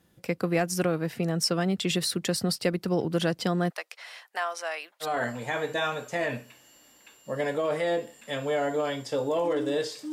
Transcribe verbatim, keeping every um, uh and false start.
ako viac zdrojové financovanie, čiže v súčasnosti, aby to bolo udržateľné, tak naozaj... We have it down to ten. We're going to go ahead and we are going to lower this